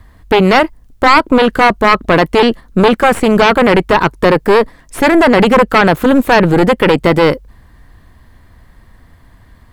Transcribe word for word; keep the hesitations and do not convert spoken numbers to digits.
பின்னர் பாக் மில்கா பாக் படத்தில் மில்கா சிங்காக நடித்த அக்தருக்கு சிறந்த நடிகருக்கான ஃபிலிம்பேர் விருது கிடைத்தது.